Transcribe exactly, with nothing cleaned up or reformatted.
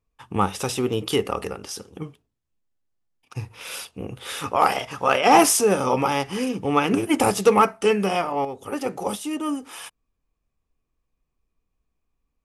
まあ、久しぶりに切れたわけなんですよね。うん、おい、おい、エース、お前、お前何立ち止まってんだよ。これじゃご周の